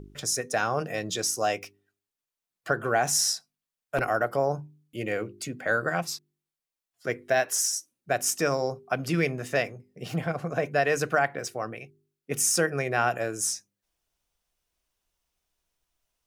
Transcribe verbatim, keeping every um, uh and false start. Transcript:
to sit down and just like progress an article, you know, two paragraphs. Like that's, that's still, I'm doing the thing, you know, like that is a practice for me. It's certainly not as